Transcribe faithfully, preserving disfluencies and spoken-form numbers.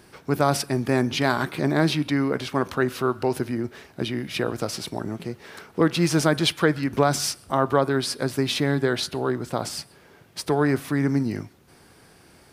with us, and then Jack. And as you do, I just want to pray for both of you as you share with us this morning, okay? Lord Jesus, I just pray that you bless our brothers as they share their story with us, story of freedom in you.